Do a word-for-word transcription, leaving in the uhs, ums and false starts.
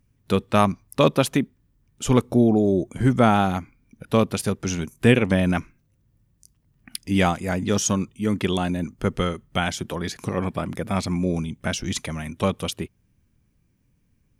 Tota, toivottavasti sulle kuuluu hyvää, toivottavasti olet pysynyt terveenä. Ja, ja jos on jonkinlainen pöpö päässyt, oli se korona tai mikä tahansa muu, niin päässyt iskemään, niin toivottavasti